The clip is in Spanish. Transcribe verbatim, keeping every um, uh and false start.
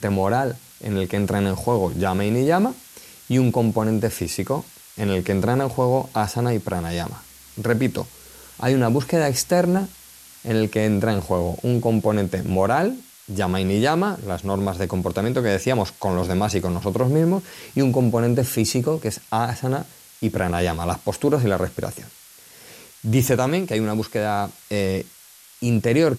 moral en el que entran en juego Yama y Niyama y un componente físico en el que entran en juego Asana y Pranayama. Repito, hay una búsqueda externa en el que entra en juego un componente moral, Yama y Niyama, las normas de comportamiento que decíamos con los demás y con nosotros mismos, y un componente físico que es Asana y Pranayama, las posturas y la respiración. Dice también que hay una búsqueda eh, interior